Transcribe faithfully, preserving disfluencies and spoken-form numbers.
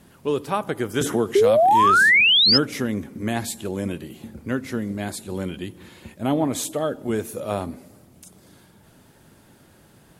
Well, the topic of this workshop is nurturing masculinity, nurturing masculinity. And I want to start with um,